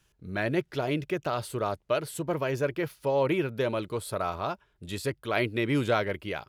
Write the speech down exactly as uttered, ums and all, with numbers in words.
میں نے کلائنٹ کے تاثرات پر سپروائزر کے فوری رد عمل کو سراہا جسے کلائنٹ نے بھی اجاگر کیا۔